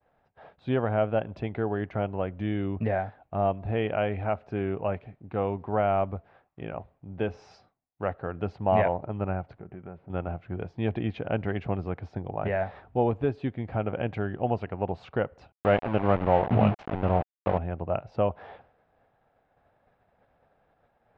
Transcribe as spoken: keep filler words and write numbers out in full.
So you ever have that in Tinker where you're trying to like do, yeah. um, hey, I have to like go grab, you know, this record, this model, yeah. and then I have to go do this, and then I have to do this. And you have to each enter each one as like a single line. Yeah. Well, with this, you can kind of enter almost like a little script, right? And then run it all at once, and then it'll, it'll handle that. So